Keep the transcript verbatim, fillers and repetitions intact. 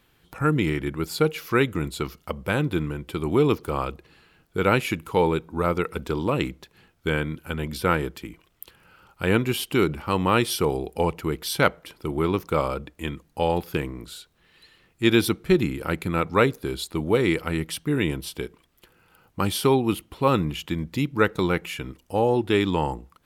permeated with such fragrance of abandonment to the will of God that I should call it rather a delight than an anxiety. I understood how my soul ought to accept the will of God in all things. It is a pity I cannot write this the way I experienced it. My soul was plunged in deep recollection all day long.